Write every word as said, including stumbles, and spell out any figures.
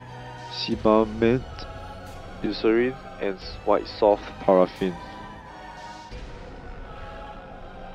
sebum mint, eucerin, and white soft paraffin.